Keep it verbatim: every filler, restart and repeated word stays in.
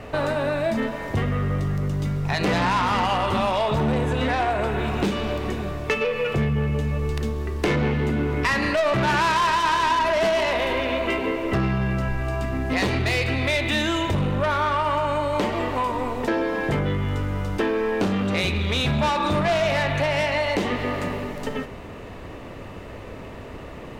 And I'll always love you. And nobody can make me do wrong. Take me for granted.